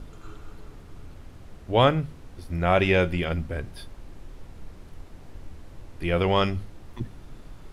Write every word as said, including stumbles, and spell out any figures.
One is Nadia the Unbent. The other one